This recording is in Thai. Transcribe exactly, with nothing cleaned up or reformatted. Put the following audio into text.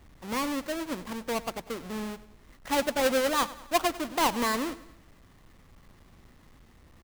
แม่นี้ก็ยังเห็นทำตัวปกติดีใครจะไปรู้ล่ะว่าเขาคิดแบบนั้น